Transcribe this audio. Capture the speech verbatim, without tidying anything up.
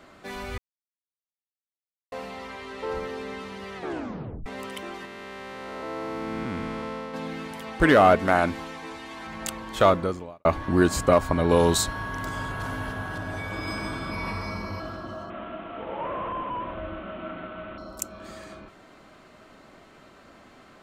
Pretty odd, man. Child does a lot of weird stuff on the lows.